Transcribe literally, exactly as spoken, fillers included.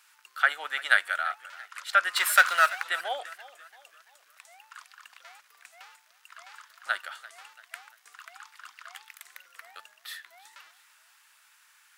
解放できないから、下で小さくなってもないか。